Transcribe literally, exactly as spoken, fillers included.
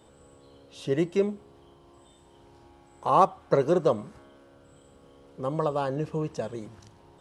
ശരിക്കും ആ പ്രകൃതം നമ്മളത് അനുഭവിച്ചറിയും.